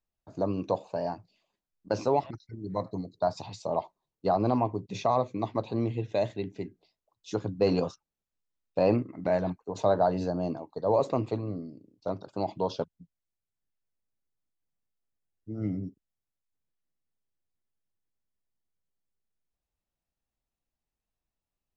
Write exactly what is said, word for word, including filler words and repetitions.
افلام تحفه يعني. بس هو احمد حلمي برضه مكتسح الصراحه. يعني انا ما كنتش اعرف ان احمد حلمي غير في اخر الفيلم، كنتش واخد بالي اصلا. فاهم بقى لما كنت بتفرج عليه زمان او كده، هو اصلا فيلم سنه ألفين وحداشر. امم.